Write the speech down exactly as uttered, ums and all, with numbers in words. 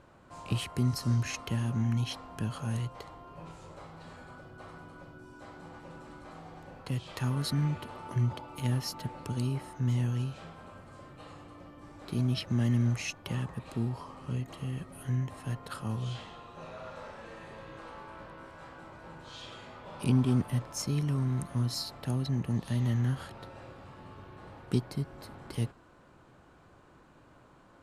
Ich bin zum Sterben nicht bereit. Der tausend und erste Brief, Mary, den ich meinem Sterbebuch heute anvertraue. In den Erzählungen aus Tausend und einer Nacht bittet der